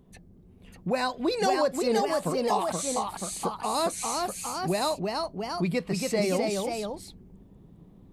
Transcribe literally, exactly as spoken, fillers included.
Well, we know well, what's we in know it what's for, in us. For, us. For us. For us. For us. Well, well, well. We get the we get sales. The sales.